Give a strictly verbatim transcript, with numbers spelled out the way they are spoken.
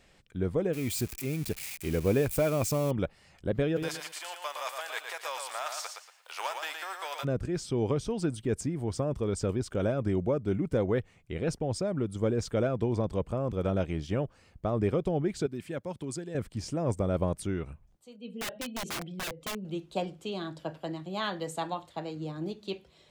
le volet Réussite Incorporée et le volet Faire Ensemble. La période de session prendra fin le quatorze mars. Joanne Baker, coordonnatrice aux ressources éducatives au Centre de service scolaire des Hauts-Bois de l'Outaouais et responsable du volet scolaire d'Ose entreprendre dans la région, parle des retombées que ce défi apporte aux élèves qui se lancent dans l'aventure. C'est développer des habiletés ou des qualités entrepreneuriales, de savoir travailler en équipe,